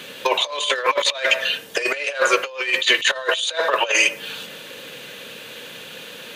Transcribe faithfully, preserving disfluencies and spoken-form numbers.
a little closer, it looks like they may have the ability to charge separately